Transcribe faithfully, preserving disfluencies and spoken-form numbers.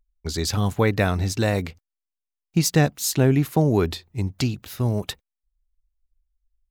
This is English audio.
as is halfway down his leg. He stepped slowly forward in deep thought.